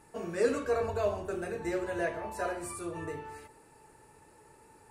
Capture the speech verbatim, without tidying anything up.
మేలుకరముగా ఉంటుందని దేవుని లేఖనం సెలవిస్తూ ఉంది.